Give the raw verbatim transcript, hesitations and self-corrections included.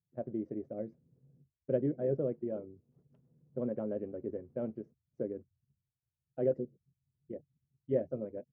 have to be City Stars. But I do. I also like the um, the one that John Legend like is in. That one's just so good. I got to, yeah, yeah, something like that.